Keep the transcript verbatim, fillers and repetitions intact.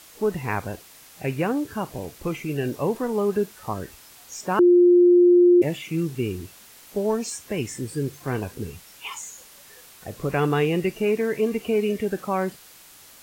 would have it, a young couple pushing an overloaded cart stopped the S U V four spaces in front of me. Yes! I put on my indicator, indicating to the cars,